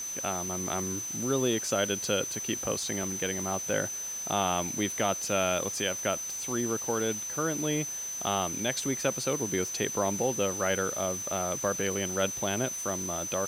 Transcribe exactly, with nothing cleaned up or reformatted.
Um, I'm I'm really excited to to keep posting them and getting them out there. Um, we've got uh, let's see, I've got three recorded currently. Um, next week's episode will be with Tate Brumble, the writer of uh, Barbalian Red Planet from uh, Dark